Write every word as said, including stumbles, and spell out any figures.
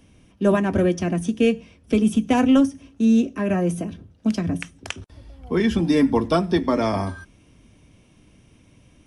lo van a aprovechar. Así que felicitarlos y agradecer. Muchas gracias. Hoy es un día importante para